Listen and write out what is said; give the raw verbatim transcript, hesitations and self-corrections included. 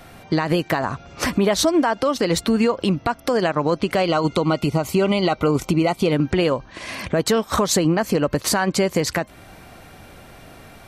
la década. Mira, son datos del estudio Impacto de la robótica y la automatización en la productividad y el empleo. Lo ha hecho José Ignacio López Sánchez, es